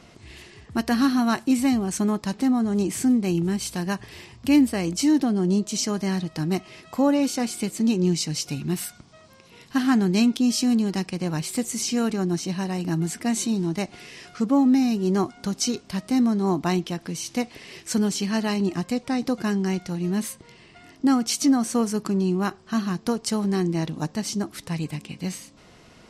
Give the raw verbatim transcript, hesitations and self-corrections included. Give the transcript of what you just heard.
また母は以前はその建物に住んでいましたが、現在重度の認知症であるため高齢者施設に入所しています。母の年金収入だけでは施設使用料の支払いが難しいので、父母名義の土地建物を売却してその支払いに充てたいと考えております。なお父の相続人は母と長男である私のふたりだけです。